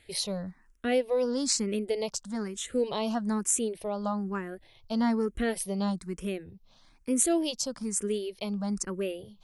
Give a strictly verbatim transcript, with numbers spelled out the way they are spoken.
Sir, I have a relation in the next village whom I have not seen for a long while, and I will pass the night with him. And so he took his leave and went away.